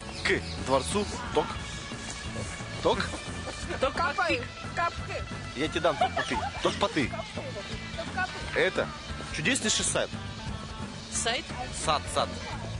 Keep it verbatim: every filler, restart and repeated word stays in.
К дворцу ток. Ток? Ток капай. Капки. Я тебе дам ток-поты. Ток-поты. Это чудеснейший сайт. Сайт? Сад, сад.